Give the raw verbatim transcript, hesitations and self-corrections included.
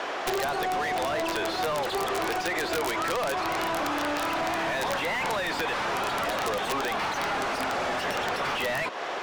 Got the green light to sell the tickets that we could. As Jang lays it in. After eluding Jang.